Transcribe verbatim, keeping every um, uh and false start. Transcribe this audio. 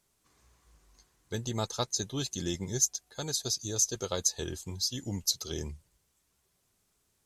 Wenn die Matratze durchgelegen ist, kann es fürs Erste bereits helfen, sie umzudrehen.